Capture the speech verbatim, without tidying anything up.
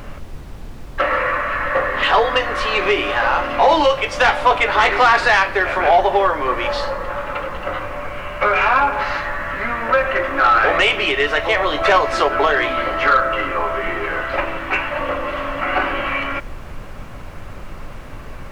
Hellman T V, huh? Oh look, it's that fucking high-class actor from all the horror movies. Perhaps you recognize... Well, maybe it is. I can't really tell. It's so blurry. Jerky over here.